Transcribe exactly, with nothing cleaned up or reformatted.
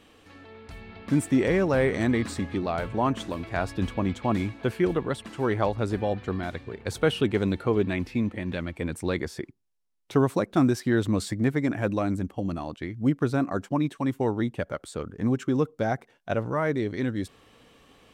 Since the A L A and H C P Live launched LungCast in twenty twenty, the field of respiratory health has evolved dramatically, especially given the COVID nineteen pandemic and its legacy. To reflect on this year's most significant headlines in pulmonology, we present our twenty twenty-four recap episode, in which we look back at a variety of interviews